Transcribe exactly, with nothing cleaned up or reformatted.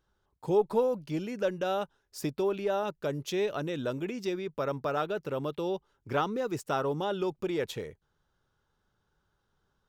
ખો ખો, ગિલ્લી દંડા, સિતોલિયા, કંચે અને લંગડી જેવી પરંપરાગત રમતો ગ્રામ્ય વિસ્તારોમાં લોકપ્રિય છે.